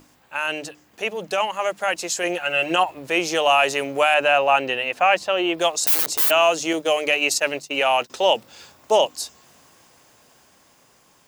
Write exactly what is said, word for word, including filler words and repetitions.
and people don't have a practice swing and are not visualising where they're landing it. If I tell you you've got seventy yards, you go and get your seventy yard club. But